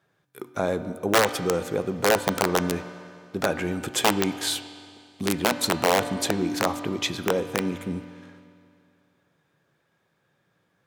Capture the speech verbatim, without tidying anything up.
um, a water birth. We had the birthing pool in the, the bedroom for two weeks leading up to the birth and two weeks after, which is a great thing. You can